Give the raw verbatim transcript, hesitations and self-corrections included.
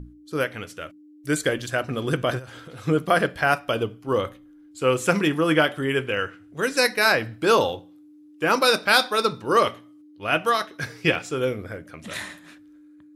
So that kind of stuff. This guy just happened to live by the, live by a path by the brook. So somebody really got creative there. Where's that guy? Bill. Down by the path by the brook. Ladbrock? Yeah, so then that comes out.